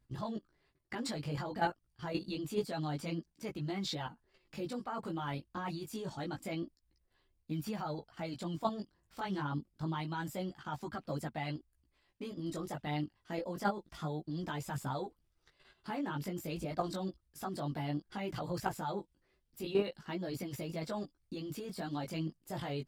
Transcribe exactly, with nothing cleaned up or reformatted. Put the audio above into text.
胸。緊隨其後嘅係認知障礙症，即係 dementia， 其中包括埋阿爾茲海默症。然之後係中風、肺癌同埋慢性下呼吸道疾病。呢五種疾病係澳洲頭五大殺手。喺男性死者當中，心臟病係頭號殺手。至於喺女性死者中，認知障礙症則係